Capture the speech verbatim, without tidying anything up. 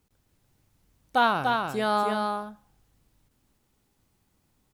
大家